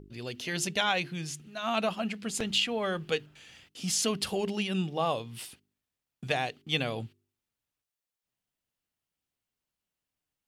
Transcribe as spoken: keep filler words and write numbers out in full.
Like, here's a guy who's not one hundred percent sure, but he's so totally in love that, you know,